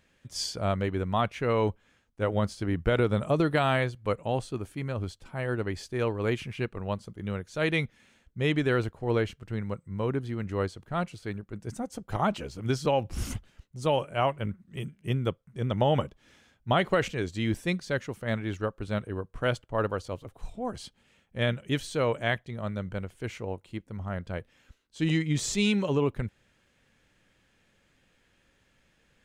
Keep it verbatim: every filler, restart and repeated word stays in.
It's uh, maybe the macho that wants to be better than other guys, but also the female who's tired of a stale relationship and wants something new and exciting. Maybe there is a correlation between what motives you enjoy subconsciously, and your, but it's not subconscious. I mean, this is all this is all out and in, in the in the moment. My question is, do you think sexual fantasies represent a repressed part of ourselves? Of course. And if so, acting on them beneficial, keep them high and tight. So you you seem a little confused.